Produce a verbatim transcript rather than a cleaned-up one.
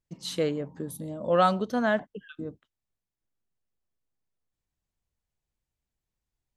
hiç şey yapıyorsun yani. Orangutan her türlü yapıyor.